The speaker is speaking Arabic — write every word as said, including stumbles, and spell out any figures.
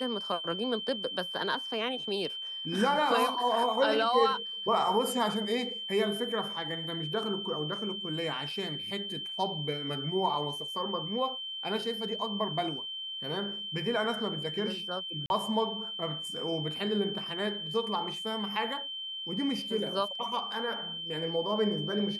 متخرجين من طب، بس انا اسفه يعني حمير. لا لا فاهم. هقول اللي لك هو بصي، عشان ايه هي الفكره في حاجه، انت مش داخل الك- او داخل الكليه عشان حته حب مجموعه واستخسار مجموعه. انا شايفه دي اكبر بلوه. تمام، بتلاقي ناس ما بتذاكرش، بالظبط بتبصمج، ما بتس... وبتحل الامتحانات بتطلع مش فاهمه حاجه. ودي مشكله بالظبط. بصراحه. انا يعني الموضوع بالنسبه لي مش